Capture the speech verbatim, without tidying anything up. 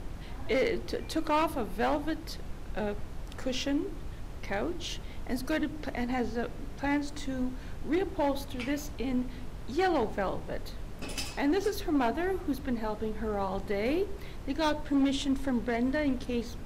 It t- took off a velvet uh, cushion couch and is going to p- and has uh, plans to reupholster this in yellow velvet. And this is her mother, who's been helping her all day. They got permission from Brenda in case